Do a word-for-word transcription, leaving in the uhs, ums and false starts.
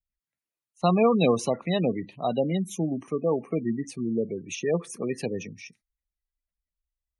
სამეურნეო საქმიანობით ადამიანს სულ უფრო და უფრო დიდი ცვლილებები შეაქვს წყლის რეჟიმში.